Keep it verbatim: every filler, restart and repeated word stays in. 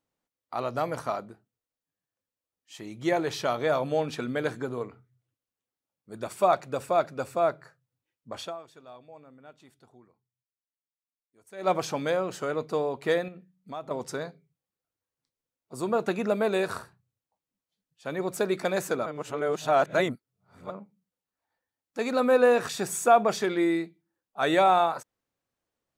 על אדם אחד שהגיע לשערי ארמון של מלך גדול, ודפק, דפק, דפק בשער של הארמון על מנת שיפתחו לו. יוצא אליו השומר, שואל אותו, כן, מה אתה רוצה? אז הוא אומר, תגיד למלך שאני רוצה להיכנס אליו. תגיד למלך שסבא שלי היה